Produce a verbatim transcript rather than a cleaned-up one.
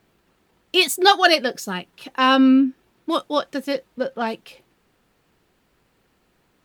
It's not what it looks like. Um, what what does it look like?